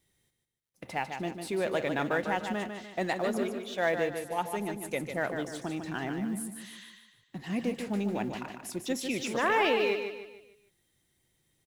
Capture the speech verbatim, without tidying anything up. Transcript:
attachment to it, like a number attachment. And that was making sure I did flossing and skincare at least twenty times. And I did twenty-one times, which is huge for me. Nice.